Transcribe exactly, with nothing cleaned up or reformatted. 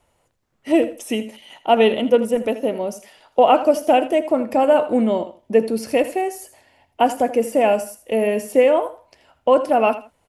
Sí, a ver, entonces empecemos. O acostarte con cada uno de tus jefes hasta que seas eh, C E O o trabajar